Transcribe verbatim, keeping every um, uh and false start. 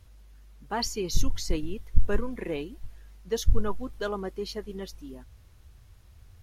Va ser succeït per un rei desconegut de la mateixa dinastia.